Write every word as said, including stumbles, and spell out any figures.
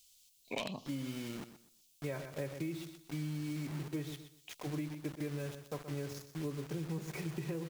Uau. E yeah, é fixe. E depois descobri que apenas só conheço duas ou três músicas dele.